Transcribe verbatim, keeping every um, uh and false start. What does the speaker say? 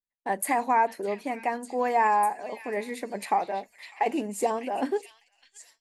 呃，菜花、土豆片干锅呀，呃，或者是什么炒的，还挺香的。